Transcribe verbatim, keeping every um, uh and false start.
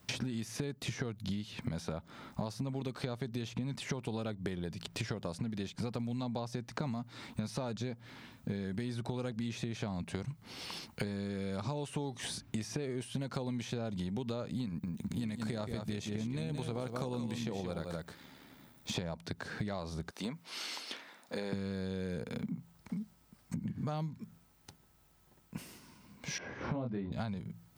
ise tişört giy mesela. Aslında burada kıyafet değişkenini tişört olarak belirledik. Tişört aslında bir değişken. Zaten bundan bahsettik ama yani sadece e, basic olarak bir işleyişi anlatıyorum. E, hava soğuk ise üstüne kalın bir şeyler giy. Bu da yine, yine kıyafet, kıyafet değişkenini, değişkenini bu sefer kalın, kalın bir şey, bir şey olarak, olarak şey yaptık, yazdık diyeyim. E, ben şuna değin yani